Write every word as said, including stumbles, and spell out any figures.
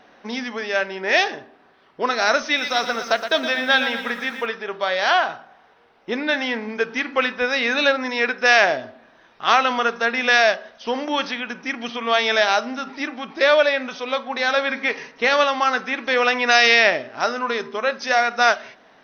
நீதிபதியா நீனு? உனக்கு அரசியல் சாசன சட்டம் தெரிந்தால் நீ இப்படி தீர்ப்பளித்திருப்பாயா? என்ன நீ இந்த தீர்ப்பளித்ததை எதுல இருந்து நீ எடுத்த? ஆலமரத்தடியில சொம்பு வச்சுக்கிட்டு தீர்ப்பு சொல்லுவாங்களே, அந்த தீர்ப்பு தேவலை என்று சொல்லக்கூடிய அளவிற்கு கேவலமான தீர்ப்பை வழங்கினாயே, அதனுடைய தொடர்ச்சியாகத்தான்